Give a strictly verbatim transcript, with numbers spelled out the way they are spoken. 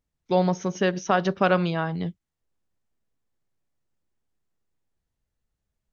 Mutlu olmasının sebebi sadece para mı yani?